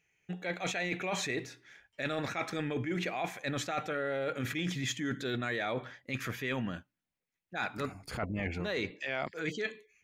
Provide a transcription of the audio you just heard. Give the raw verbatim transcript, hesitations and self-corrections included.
Kijk, als jij in je klas zit en dan gaat er een mobieltje af en dan staat er een vriendje die stuurt naar jou, ik verveel me. Ja, dat, ja, het gaat nergens op. Nee, ja. Weet je,